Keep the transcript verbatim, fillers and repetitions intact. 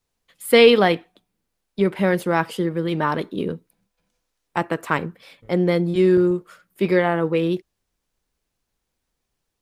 Say like your parents were actually really mad at you at that time, and then you figured out a way